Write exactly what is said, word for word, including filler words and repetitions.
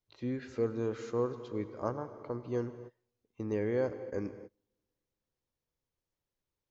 Two further shorts with Anna Campion in area and